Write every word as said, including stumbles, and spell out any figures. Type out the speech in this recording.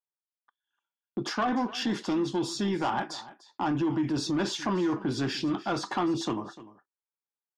The tribal chieftains will see that, and you'll be dismissed from your position as councillor.